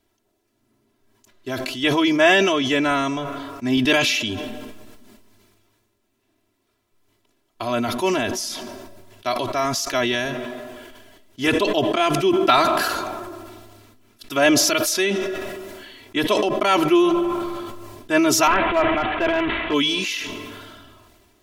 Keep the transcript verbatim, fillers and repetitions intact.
jak jeho jméno je nám nejdražší. Ale nakonec ta otázka je, je to opravdu tak v tvém srdci? Je to opravdu ten základ, na kterém stojíš?